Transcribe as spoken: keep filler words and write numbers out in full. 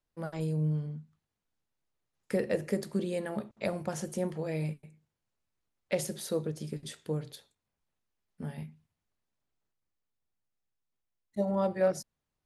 meio um. A categoria não é um passatempo, é esta pessoa pratica desporto, não é? É um hobby.